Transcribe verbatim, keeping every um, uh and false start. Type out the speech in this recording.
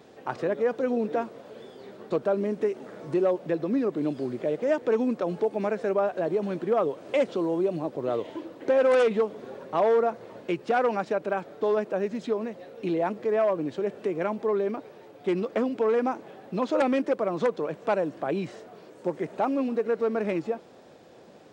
hacer aquellas preguntas totalmente de la, del dominio de la opinión pública. Y aquellas preguntas un poco más reservadas las haríamos en privado. Eso lo habíamos acordado. Pero ellos ahora echaron hacia atrás todas estas decisiones y le han creado a Venezuela este gran problema, que no, es un problema no solamente para nosotros, es para el país, porque estamos en un decreto de emergencia